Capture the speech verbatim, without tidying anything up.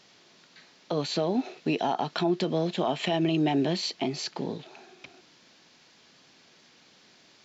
Also, we are accountable to our family members and school.